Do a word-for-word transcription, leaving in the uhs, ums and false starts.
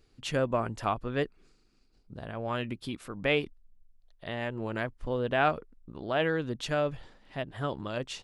chub on top of it that I wanted to keep for bait. And when I pulled it out, the letter, the chub hadn't helped much.